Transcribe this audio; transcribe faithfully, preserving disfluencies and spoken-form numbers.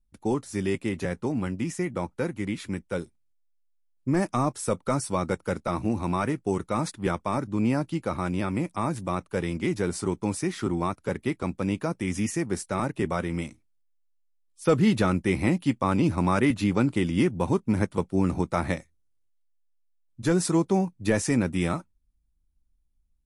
Coat जिले के जैतो मंडी से डॉक्टर गिरीश मित्तल। मैं आप सबका स्वागत करता हूं हमारे पॉडकास्ट व्यापार दुनिया की कहानियां में। आज बात करेंगे जल स्रोतों से शुरुआत करके कंपनी का तेजी से विस्तार के बारे में। सभी जानते हैं कि पानी हमारे जीवन के लिए बहुत महत्वपूर्ण होता है। जल स्रोतों जैसे नदियां,